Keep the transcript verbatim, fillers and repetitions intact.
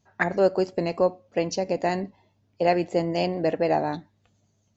Ardo ekoizpeneko prentsaketan erabiltzen den berbera da.